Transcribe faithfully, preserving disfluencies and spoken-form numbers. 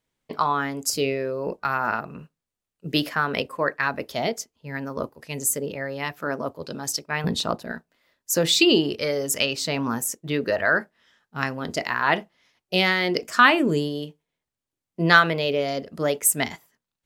on to um, become a court advocate here in the local Kansas City area for a local domestic violence shelter. So she is a shameless do-gooder, I want to add. And Kylie nominated Blake Smith.